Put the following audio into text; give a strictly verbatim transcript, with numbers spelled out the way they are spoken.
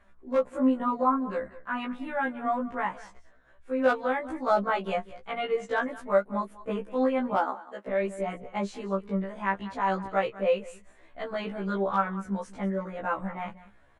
Look for me no longer, I am here on your own breast. For you have learned to love my gift, and it has done its work most faithfully and well," the fairy said, as she looked into the happy child's bright face, and laid her little arms most tenderly about her neck.